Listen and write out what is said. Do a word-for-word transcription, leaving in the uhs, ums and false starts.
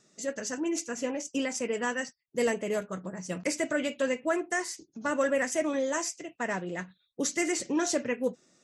de otras administraciones y las heredadas de la anterior corporación. Este proyecto de cuentas va a volver a ser un lastre para Ávila. Ustedes no se preocupen.